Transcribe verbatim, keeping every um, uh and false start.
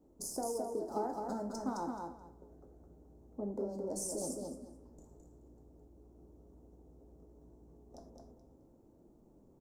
So with the arc on top, when doing the seam,